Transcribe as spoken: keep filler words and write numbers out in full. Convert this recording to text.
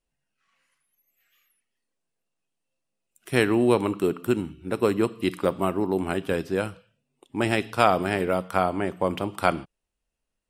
แค่รู้ว่ามันเกิดขึ้นแล้วก็ยกจิตกลับมารู้ลมหายใจเสียไม่ให้ค่าไม่ให้ราคาไม่ให้ความสำคัญ